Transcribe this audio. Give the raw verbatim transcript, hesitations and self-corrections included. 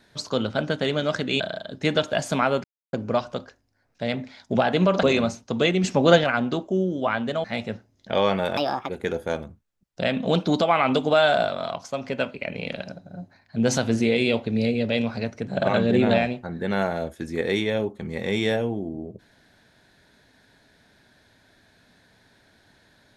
مستقله، فانت تقريبا واخد ايه، آه، تقدر تقسم عددك براحتك، فاهم. وبعدين برضه الطبيه مثلا، الطبيه دي مش موجوده غير عندكم وعندنا حاجه كده، اه انا ايوه حاجه كده فعلا. فاهم. وانتوا طبعا عندكم بقى اقسام كده يعني، آه، هندسه فيزيائيه وكيميائيه باين وحاجات كده اه غريبه عندنا يعني. عندنا فيزيائيه وكيميائيه و...